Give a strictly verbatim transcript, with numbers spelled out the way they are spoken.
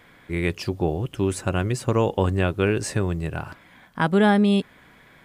에게 주고 두 사람이 서로 언약을 세우니라. 아브라함이